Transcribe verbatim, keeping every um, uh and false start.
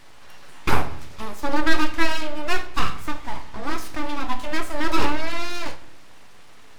その場で会員になって即お申し込みができますので